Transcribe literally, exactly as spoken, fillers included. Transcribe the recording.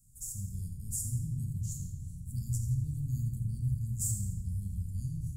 صد اسرائیل نوشته و از حمله مرگبار انصارالله یمن